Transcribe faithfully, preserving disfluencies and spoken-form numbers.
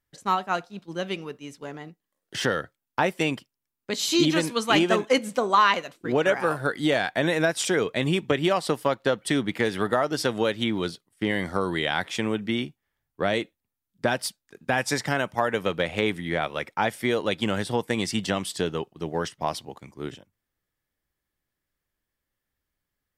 It's not like I'll keep living with these women. Sure. I think. But she even, just was like, even, the, it's the lie that freaked whatever her out. Her, yeah, and, and that's true. And he, but he also fucked up too, because regardless of what he was fearing her reaction would be, right? That's that's just kind of part of a behavior you have. Like, I feel like, you know, his whole thing is he jumps to the, the worst possible conclusion.